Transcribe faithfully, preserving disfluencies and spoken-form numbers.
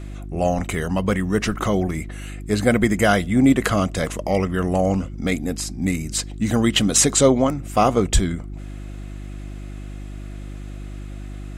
Lawn Care. My buddy Richard Coley is going to be the guy you need to contact for all of your lawn maintenance needs. You can reach him at six oh one, five oh two,